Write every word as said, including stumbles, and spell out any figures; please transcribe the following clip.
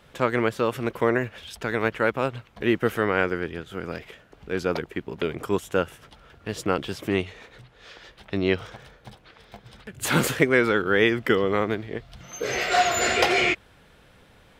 Talking to myself in the corner, just talking to my tripod. Or do you prefer my other videos where like there's other people doing cool stuff? It's not just me and you. It sounds like there's a rave going on in here.